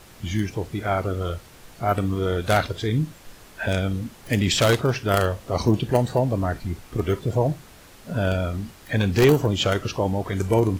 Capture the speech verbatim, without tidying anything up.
Die zuurstof die ademen, ademen we dagelijks in. Um, en die suikers, daar, daar groeit de plant van, daar maakt hij producten van. Um, en een deel van die suikers komen ook in de bodem